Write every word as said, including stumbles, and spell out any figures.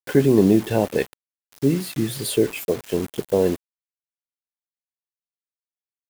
Creating a new topic, please use the search function to find